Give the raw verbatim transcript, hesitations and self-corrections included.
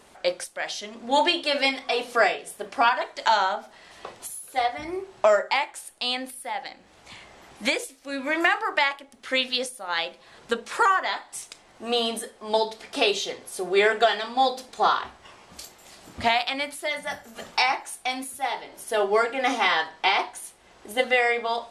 expression will be given a phrase, the product of seven or x and seven. This, if we remember back at the previous slide, the product means multiplication. So we're going to multiply. Okay, and it says x and seven. So we're going to have x is a variable,